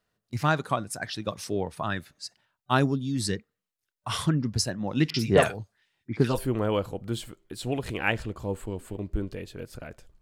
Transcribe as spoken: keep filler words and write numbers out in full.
if I have a car that's actually got four or five, I will use it one hundred percent more. Literally yeah. double. Because dat viel me heel erg op. Dus Zwolle ging eigenlijk gewoon voor, voor een punt deze wedstrijd.